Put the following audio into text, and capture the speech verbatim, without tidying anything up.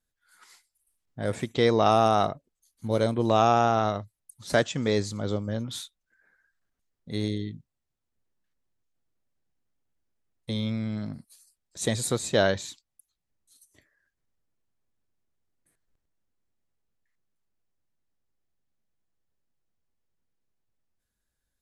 Aí eu fiquei lá, morando lá uns sete meses, mais ou menos. E em ciências sociais.